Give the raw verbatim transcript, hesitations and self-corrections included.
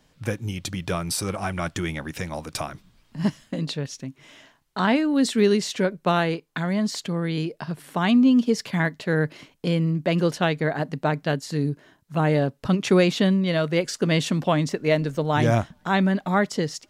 that need to be done so that I'm not doing everything all the time. Interesting. I was really struck by Ariane's story of finding his character in Bengal Tiger at the Baghdad Zoo via punctuation, you know, the exclamation point at the end of the line. Yeah. I'm an artist.